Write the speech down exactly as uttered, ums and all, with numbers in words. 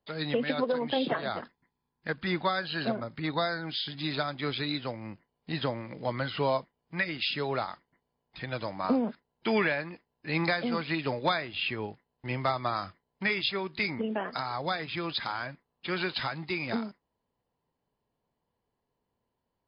对，你们要珍惜啊。那闭关是什么？嗯、闭关实际上就是一种一种我们说内修啦，听得懂吗？嗯。渡人应该说是一种外修，嗯、明白吗？内修定，明白啊，外修禅，就是禅定呀。嗯